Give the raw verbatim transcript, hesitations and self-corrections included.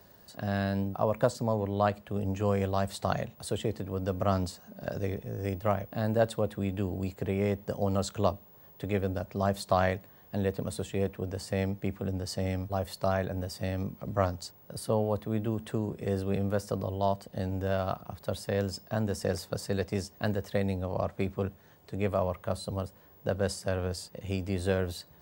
And our customer would like to enjoy a lifestyle associated with the brands uh, they, they drive. And that's what we do. We create the Owners Club to give them that lifestyle and let them associate with the same people in the same lifestyle and the same brands. So what we do too is we invested a lot in the after sales and the sales facilities and the training of our people to give our customers the best service he deserves.